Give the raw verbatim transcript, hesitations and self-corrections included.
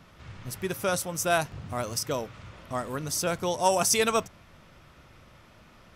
Let's be the first ones there. All right, let's go. All right, we're in the circle. Oh, I see another...